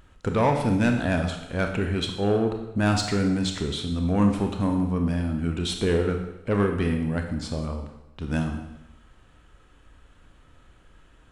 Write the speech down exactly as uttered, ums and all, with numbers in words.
Godolphin then asked after his old master and mistress in the mournful tone of a man who despaired of ever being reconciled to them.